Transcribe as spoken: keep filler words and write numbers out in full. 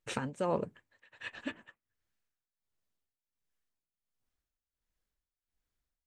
烦躁了。